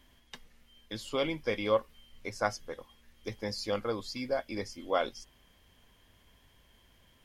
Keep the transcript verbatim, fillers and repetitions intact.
El suelo interior es áspero, de extensión reducida y desigual.